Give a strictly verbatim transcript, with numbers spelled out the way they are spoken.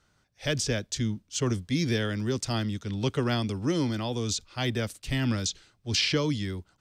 headset to sort of be there in real time. You can look around the room and all those high-def cameras will show you